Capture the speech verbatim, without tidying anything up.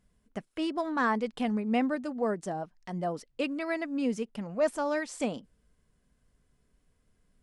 the feeble-minded can remember the words of, and those ignorant of music can whistle or sing.